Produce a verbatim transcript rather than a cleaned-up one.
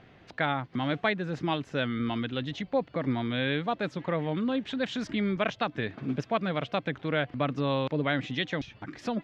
Mamy pajdę ze smalcem, mamy dla dzieci popcorn, mamy watę cukrową, no i przede wszystkim warsztaty, bezpłatne warsztaty, które bardzo podobają się dzieciom. Są